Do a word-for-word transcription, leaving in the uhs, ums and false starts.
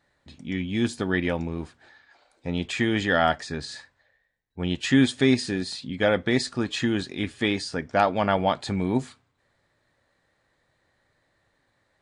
You use the radial move and you choose your axis. When you choose faces, you got to basically choose a face like that one I want to move.